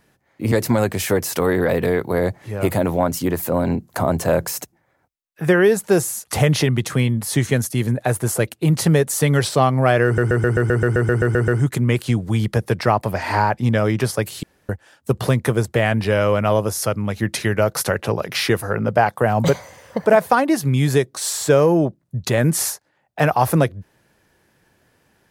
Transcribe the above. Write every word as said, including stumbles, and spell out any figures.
He writes more like a short story writer where yeah. he kind of wants you to fill in context. There is this tension between Sufjan Stevens as this like intimate singer-songwriter who, who can make you weep at the drop of a hat. You know, you just like hear the plink of his banjo and all of a sudden like your tear ducts start to like shiver in the background. But but I find his music so dense and often like